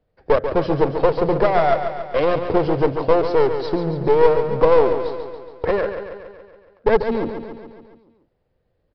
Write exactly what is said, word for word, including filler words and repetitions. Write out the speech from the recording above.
that pushes them closer to God and pushes them closer to their goals. Parent, that's you.